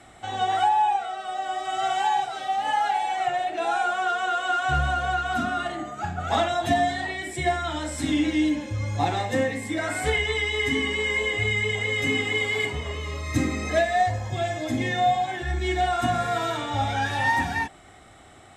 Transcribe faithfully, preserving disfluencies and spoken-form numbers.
Para ver si así, para ver si así